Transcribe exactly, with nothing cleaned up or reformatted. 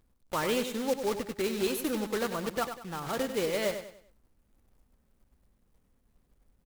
பழைய ஷூவை போட்டுக்கிட்டு ஏசி ரூமுக்குள்ள வந்துட்டான். நாறுதே.